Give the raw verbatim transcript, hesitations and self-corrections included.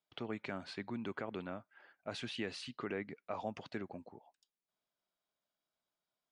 Portoricain Segundo Cardona, associé à six collègues, a remporté le concours.